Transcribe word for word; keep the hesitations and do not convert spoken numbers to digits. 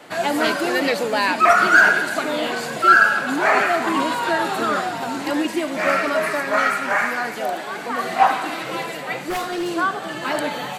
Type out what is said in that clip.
And, like, and then there's a lap. And we did. We broke them up starting last week. We are doing it. Well, I mean, I would.